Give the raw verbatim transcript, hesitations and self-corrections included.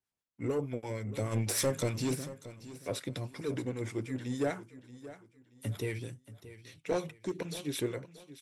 L'homme, euh, dans cinq ans, dix ans, parce que dans tous les domaines aujourd'hui, l'I A intervient. Toi, que penses-tu de cela?